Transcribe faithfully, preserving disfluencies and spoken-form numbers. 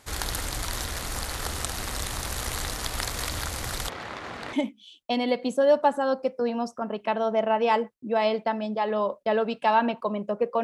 En el episodio pasado que tuvimos con Ricardo de Radial, yo a él también ya lo, ya lo ubicaba, me comentó que con